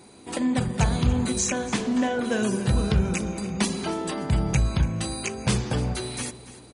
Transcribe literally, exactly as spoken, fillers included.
And I find it's another world.